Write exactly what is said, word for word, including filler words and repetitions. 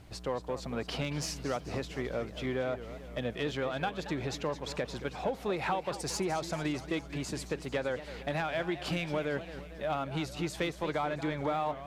historical, some of the kings throughout the history of Judah and of Israel, and not just do historical sketches, but hopefully help us to see how some of these big pieces fit together, and how every king, whether um, he's, he's faithful to God and doing well,